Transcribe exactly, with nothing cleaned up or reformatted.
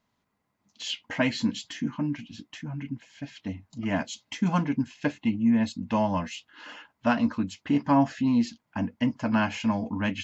price, and it's two hundred, is it two hundred fifty? Yeah, it's two hundred fifty U S dollars. That includes PayPal fees and international registration.